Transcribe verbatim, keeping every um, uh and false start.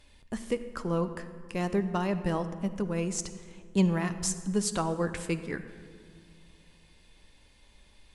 A thick cloak, gathered by a belt at the waist, enwraps the stalwart figure.